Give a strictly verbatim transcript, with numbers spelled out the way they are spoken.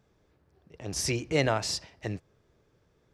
and see in us and